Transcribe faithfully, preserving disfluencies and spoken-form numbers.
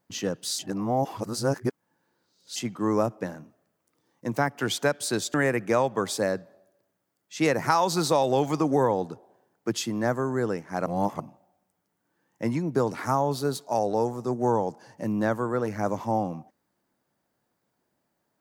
she grew up in. In fact, her stepsister, Henrietta Gelber, said she had houses all over the world, but she never really had a home. And you can build houses all over the world and never really have a home.